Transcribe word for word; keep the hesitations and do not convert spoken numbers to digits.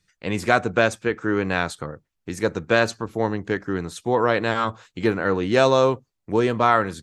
and he's got the best pit crew in NASCAR. He's got the best performing pit crew in the sport right now. You get an early yellow. William Byron is